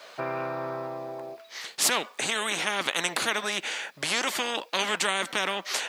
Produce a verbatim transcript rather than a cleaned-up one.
So here we have an incredibly beautiful overdrive pedal.